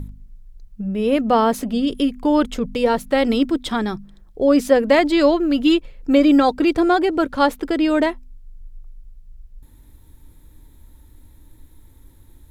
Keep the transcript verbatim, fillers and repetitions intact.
में बास गी इक होर छुट्टी आस्तै नेईं पुच्छा नां। होई सकदा ऐ जे ओह् मिगी मेरी नौकरी थमां गै बर्खास्त करी ओड़ै।